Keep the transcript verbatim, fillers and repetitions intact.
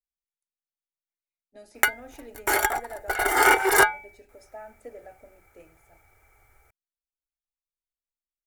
Non si conosce l'identità della donna né le circostanze della committenza.